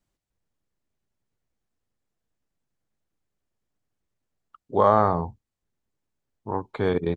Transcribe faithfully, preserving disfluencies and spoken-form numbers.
Wow, ok.